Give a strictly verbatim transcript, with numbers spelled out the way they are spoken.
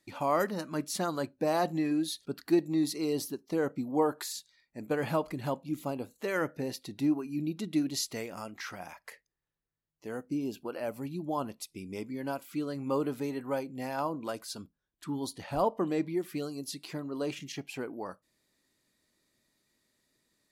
hard, and it might sound like bad news, but the good news is that therapy works, and BetterHelp can help you find a therapist to do what you need to do to stay on track. Therapy is whatever you want it to be. Maybe you're not feeling motivated right now and like some tools to help, or maybe you're feeling insecure in relationships or at work.